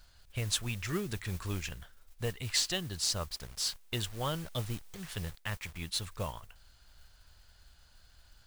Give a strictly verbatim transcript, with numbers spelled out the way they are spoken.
Hence we drew the conclusion that extended substance is one of the infinite attributes of God.